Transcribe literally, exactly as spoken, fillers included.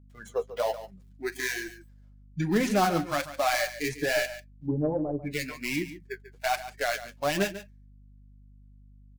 we're supposed to tell them, which is, the reason I'm impressed by it is that we know Mike McDaniel needs, is the fastest guy on the planet.